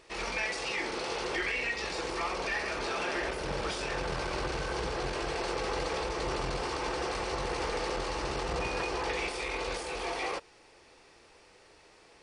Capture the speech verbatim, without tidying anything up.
Max Q, your main engines have dropped back up to one hundred four percent.